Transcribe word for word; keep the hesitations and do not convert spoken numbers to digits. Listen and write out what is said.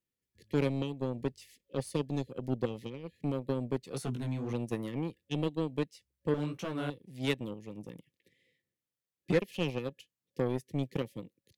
które mogą być w osobnych obudowach, mogą być osobnymi urządzeniami, a mogą być połączone w jedno urządzenie. Pierwsza rzecz to jest mikrofon,